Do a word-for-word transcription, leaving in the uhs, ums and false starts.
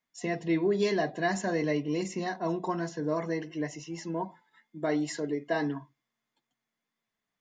Se atribuye la traza de la iglesia a un conocedor del clasicismo vallisoletano.